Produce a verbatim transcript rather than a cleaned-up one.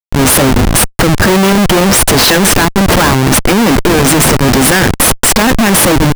savings. From premium gifts to show-stopping flowers and irresistible desserts, start by saving